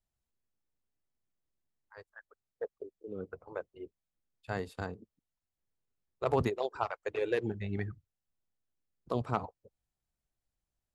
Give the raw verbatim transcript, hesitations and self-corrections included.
ใช่ใช่เป็นคนที่เลยมันต้องแบบนี้ใช่ใช่แล้วปกติต้องพาแบบไปเดินเล่นอะไรอย่างงี้ไหมครับต้องพาออก